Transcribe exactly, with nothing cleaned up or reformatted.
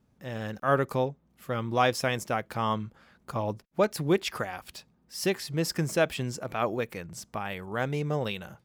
an article from live science dot com called What's Witchcraft? Six Misconceptions About Wiccans by Remy Molina.